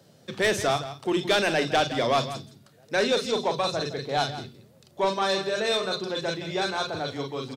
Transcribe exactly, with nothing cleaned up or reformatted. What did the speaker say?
pesa kulingana na idadi ya watu. Na hiyo sio kwa basari peke yake, kwa maendeleo, na tumejadiliana hata na viongozi